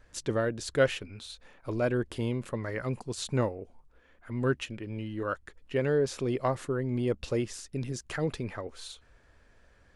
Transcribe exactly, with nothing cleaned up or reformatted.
midst of our discussions, a letter came from my Uncle Snow, a merchant in New York, generously offering me a place in his counting-house.